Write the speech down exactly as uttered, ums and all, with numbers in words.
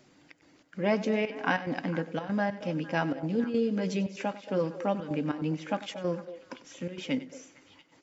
Graduate unemployment can become a newly emerging structural problem demanding structural solutions.